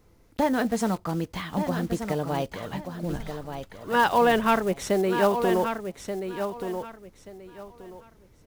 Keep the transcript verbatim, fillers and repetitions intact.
Tai no enpä sanokaan mitään. Onko hän pitkällä vaikealla? Mä olen harmikseni joutunut.